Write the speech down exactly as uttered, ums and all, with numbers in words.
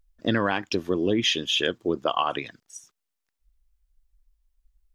interactive relationship with the audience.